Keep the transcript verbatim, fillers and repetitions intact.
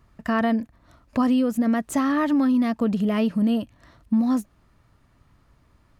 कारण परियोजनामा चार महिनाको ढिलाइ हुने मज